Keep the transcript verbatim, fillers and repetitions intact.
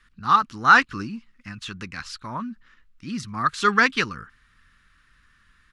"Not likely," answered the Gascon. "These marks are regular."